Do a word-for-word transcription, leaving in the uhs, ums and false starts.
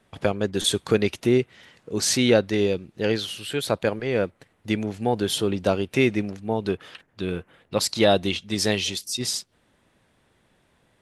permettre de se connecter. Aussi, il y a des euh, les réseaux sociaux, ça permet euh, des mouvements de solidarité, des mouvements de, de lorsqu'il y a des, des injustices.